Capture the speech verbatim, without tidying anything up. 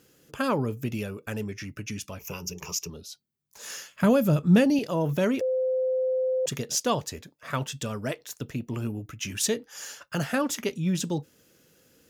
power of video and imagery produced by fans and customers. However, many are very to get started, how to direct the people who will produce it, and how to get usable